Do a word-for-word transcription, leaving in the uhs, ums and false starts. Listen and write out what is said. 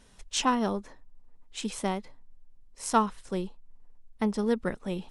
"Child," she said, softly and deliberately.